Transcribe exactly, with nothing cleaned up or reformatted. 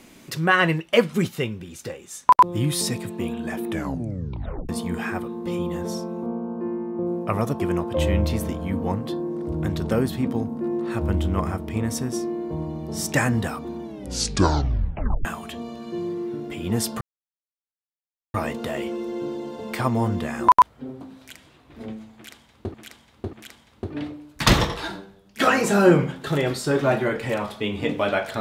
man in everything these days. Are you sick of being left out because you have a penis? Are others given opportunities that you want, and do those people happen to not have penises? Stand up. Stand out. Penis Pride Day. Come on down. Connie's home! Connie, I'm so glad you're okay after being hit by that cunt.